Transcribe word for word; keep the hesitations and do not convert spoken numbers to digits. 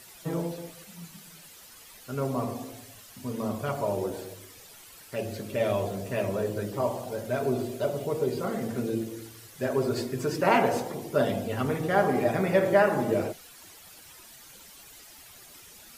I know my when my papa was had some cows and cattle, they they talked that that was that was what they sang because it that was a it's a status thing. You know, how many cattle you got? How many head of cattle you got?